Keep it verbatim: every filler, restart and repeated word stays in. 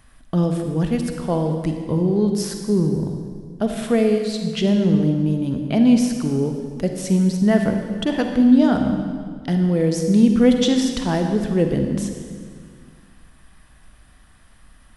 of what is called the old school, a phrase generally meaning any school that seems never to have been young and wears knee breeches tied with ribbons